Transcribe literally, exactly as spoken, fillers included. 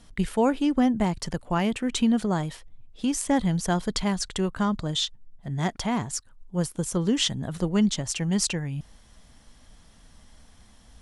Before he went back to the quiet routine of life, he set himself a task to accomplish, and that task was the solution of the Winchester mystery.